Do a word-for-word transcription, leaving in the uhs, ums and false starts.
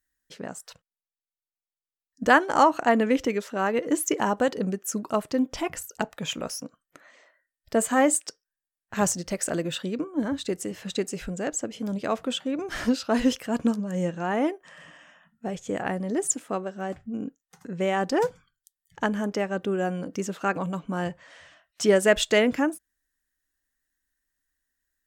wärst. Dann auch eine wichtige Frage, ist die Arbeit in Bezug auf den Text abgeschlossen? Das heißt, hast du die Texte alle geschrieben? Ja, steht sie, versteht sich von selbst, habe ich hier noch nicht aufgeschrieben. Schreibe ich gerade nochmal hier rein, weil ich dir eine Liste vorbereiten werde, anhand derer du dann diese Fragen auch nochmal dir selbst stellen kannst.